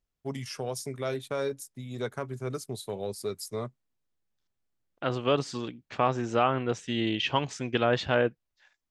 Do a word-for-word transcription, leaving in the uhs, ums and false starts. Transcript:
wo die Chancengleichheit, die der Kapitalismus voraussetzt, ne? Also würdest du quasi sagen, dass die Chancengleichheit